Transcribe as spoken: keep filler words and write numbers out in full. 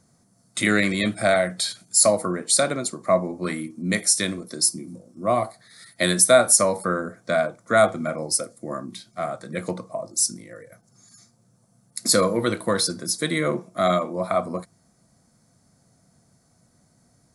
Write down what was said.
During the impact, sulfur-rich sediments were probably mixed in with this new molten rock, and it's that sulfur that grabbed the metals that formed uh, the nickel deposits in the area. So over the course of this video, uh, we'll have a look